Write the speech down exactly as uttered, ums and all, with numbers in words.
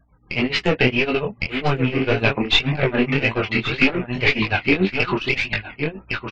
En este periodo fue miembro de la Comisión Permanente de Constitución, Legislación y Justicia.